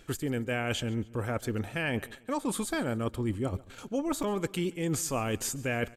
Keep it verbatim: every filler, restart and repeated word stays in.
Christine and Dash, and perhaps even Hank, and also Susanna, not to leave you out. What were some of the key insights that